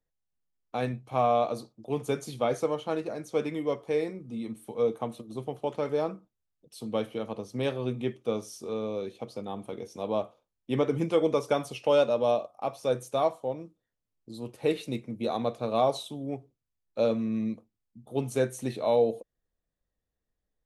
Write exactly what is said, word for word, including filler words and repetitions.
ein paar, also grundsätzlich weiß er wahrscheinlich ein, zwei Dinge über Pain, die im äh, Kampf sowieso von Vorteil wären. Zum Beispiel einfach, dass es mehrere gibt, dass, äh, ich habe seinen Namen vergessen, aber jemand im Hintergrund das Ganze steuert, aber abseits davon, so Techniken wie Amaterasu, ähm, grundsätzlich auch